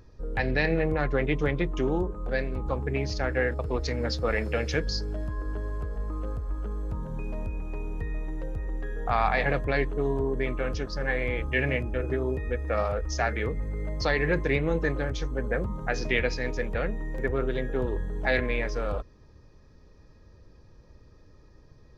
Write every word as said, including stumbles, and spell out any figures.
And then in uh, twenty twenty-two, when companies started approaching us for internships, uh, I had applied to the internships and I did an interview with uh, Sabio. So I did a three-month internship with them as a data science intern. They were willing to hire me as a